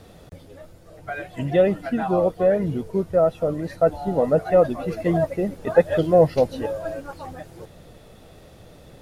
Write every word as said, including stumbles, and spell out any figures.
Une directive européenne de coopération administrative en matière de fiscalité est actuellement en chantier.